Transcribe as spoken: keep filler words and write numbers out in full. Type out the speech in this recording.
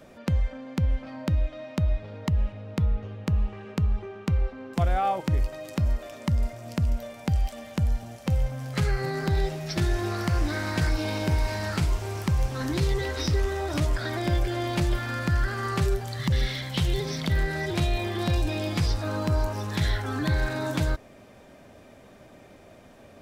Karaoke.